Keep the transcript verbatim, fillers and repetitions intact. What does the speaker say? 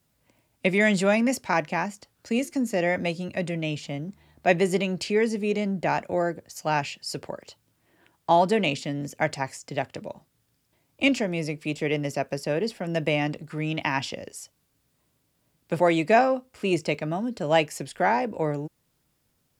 If you're enjoying this podcast, please consider making a donation by visiting tearsofeden.org slash support. All donations are tax deductible. Intro music featured in this episode is from the band Green Ashes. Before you go, please take a moment to like, subscribe, or